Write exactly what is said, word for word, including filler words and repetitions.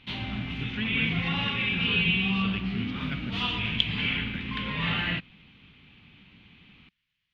The freeway was so they cruised effortlessly.